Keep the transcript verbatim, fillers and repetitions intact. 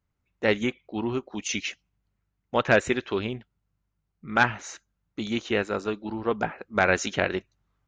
در یک گروه کوچک، ما تاثیر توهین محض به یکی از اعضای گروه را بررسی کردیم.